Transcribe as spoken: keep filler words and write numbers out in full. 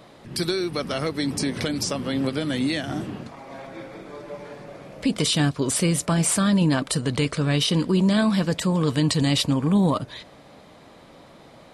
To do, but they're hoping to clinch something within a year. Peter Sharple says by signing up to the declaration, we now have a tool of international law